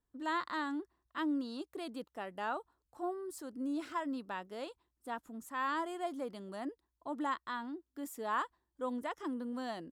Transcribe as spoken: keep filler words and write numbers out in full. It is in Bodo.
ब्ला आं आंनि क्रेडिट कार्डआव खम सुतनि हारनि बागै जाफुंसारै रायज्लायदोंमोन अब्ला आं गोसोआ रंजाखांदोंमोन।